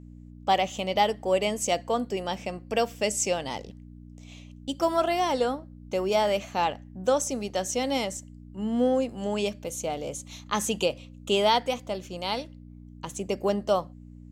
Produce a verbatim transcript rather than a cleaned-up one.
para generar coherencia con tu imagen profesional. Y como regalo, te voy a dejar dos invitaciones muy, muy especiales. Así que quédate hasta el final, así te cuento